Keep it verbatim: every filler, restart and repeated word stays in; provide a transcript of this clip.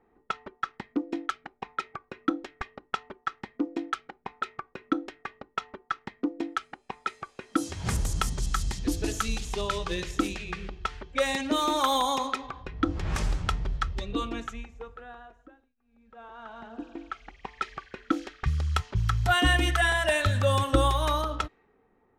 Es preciso decir que no cuando no existe otra salida para evitar el dolor.